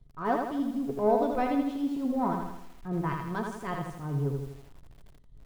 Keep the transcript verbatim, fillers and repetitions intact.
I'll feed you all the bread and cheese you want, and that must satisfy you.